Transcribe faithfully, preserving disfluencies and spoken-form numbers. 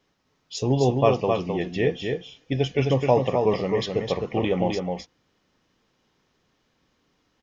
Saluda el pas dels viatgers i després no fa altra cosa més que tertúlia amb els